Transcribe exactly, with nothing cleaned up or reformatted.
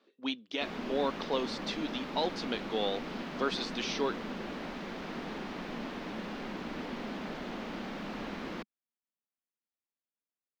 we'd get more close to the ultimate goal versus the short.